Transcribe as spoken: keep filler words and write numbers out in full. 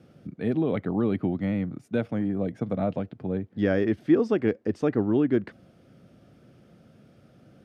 it looked like a really cool game. It's definitely like something I'd like to play. Yeah, it feels like a it's like a really good